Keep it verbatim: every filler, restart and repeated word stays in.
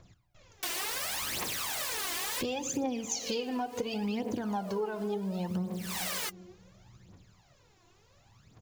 Песня из фильма «Три метра над уровнем неба».